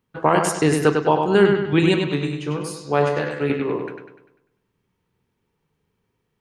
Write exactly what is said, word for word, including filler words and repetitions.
Parks is the popular William Billy Jones Wildcat Railroad.